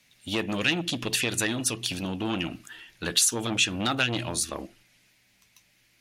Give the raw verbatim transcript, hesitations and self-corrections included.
Jednoręki potwierdzająco kiwnął dłonią, lecz słowem się nadal nie ozwał.